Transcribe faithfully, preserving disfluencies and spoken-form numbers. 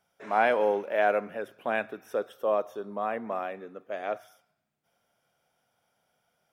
My old Adam has planted such thoughts in my mind in the past.